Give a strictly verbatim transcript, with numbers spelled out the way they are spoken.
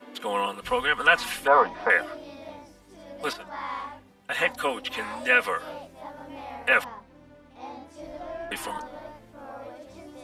what's going on in the program, and that's very fair. Listen, a head coach can never, ever be from